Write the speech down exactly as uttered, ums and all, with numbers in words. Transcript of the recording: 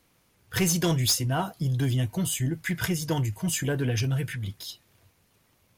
Président du Sénat, il devient consul puis président du consulat de la Jeune République.